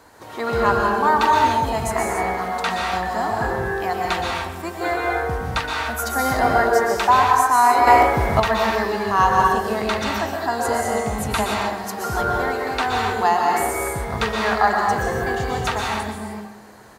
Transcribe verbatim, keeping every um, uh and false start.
Here we have the marble Mayfix Henry logo and then the figure. Let's turn it over to the back side. Over here we have the figure in different poses, and you can see that it comes with like very curly webs. Over here are the different visual expressions